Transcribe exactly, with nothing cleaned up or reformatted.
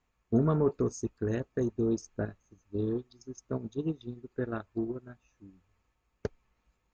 Uma motocicleta e dois táxis verdes estão dirigindo pela rua na chuva.